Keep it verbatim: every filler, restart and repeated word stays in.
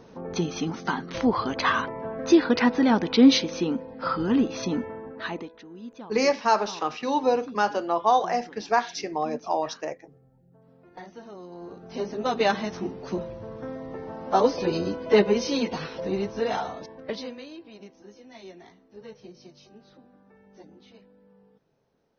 进行反复核查，既核查资料的真实性、合理性，还得逐一校正。Liefhebbers van vuurwerk moeten nogal even wachten met het aansteken。那时候财政报表很痛苦，报税得背起一大堆的资料，而且每一笔的资金来源呢都得填写清楚、正确。